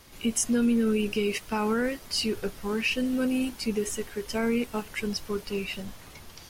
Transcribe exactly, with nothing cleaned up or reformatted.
It nominally gave power to apportion money to the Secretary of Transportation.